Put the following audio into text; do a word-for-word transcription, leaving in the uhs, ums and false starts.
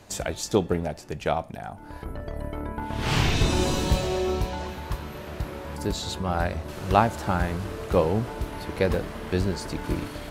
I still bring that to the job now. This is my lifetime goal, to get a business degree.